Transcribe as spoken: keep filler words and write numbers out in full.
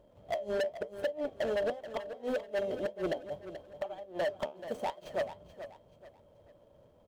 السن الغير قابلية للولادة طبعا تسعة أشهر